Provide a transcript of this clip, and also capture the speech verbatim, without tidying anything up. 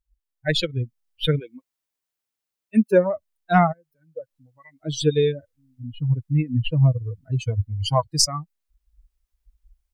هاي شغله شغله انت قاعد عندك مباراه مؤجله من شهر اثنين من شهر اي شهر من شهر تسعة